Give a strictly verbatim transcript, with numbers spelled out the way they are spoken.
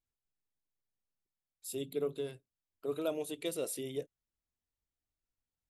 Sí, creo que, creo que la música es así.